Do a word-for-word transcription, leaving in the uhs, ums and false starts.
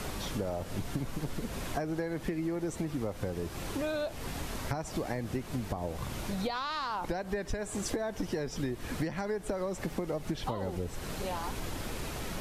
Schlafen. Also deine Periode ist nicht überfällig? Nö. Hast du einen dicken Bauch? Ja. Dann der Test ist fertig, Ashley. Wir haben jetzt herausgefunden, ob du schwanger oh. bist. Ja.